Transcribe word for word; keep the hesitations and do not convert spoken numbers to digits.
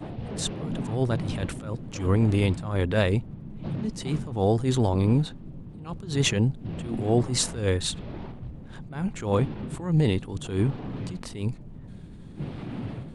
In spite of all that he had felt during the entire day, in the teeth of all his longings, in opposition to all his thirst, Mountjoy, for a minute or two, did think